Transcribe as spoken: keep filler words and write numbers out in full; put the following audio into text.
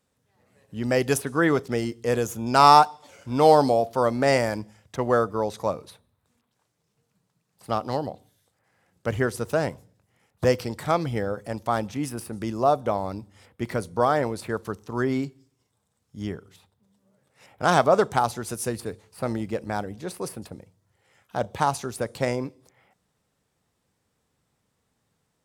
You may disagree with me. It is not normal for a man to wear girls' clothes. It's not normal. But here's the thing. They can come here and find Jesus and be loved on because Brian was here for three years. And I have other pastors that say, some of you get mad at me. Just listen to me. I had pastors that came